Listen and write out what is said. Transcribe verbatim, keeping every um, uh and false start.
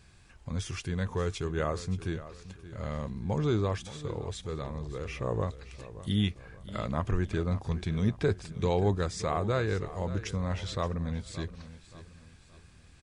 one suštine koja će objasniti možda i zašto se ovo sve danas dešava i napraviti jedan kontinuitet do ovoga sada, jer obično naši savremenici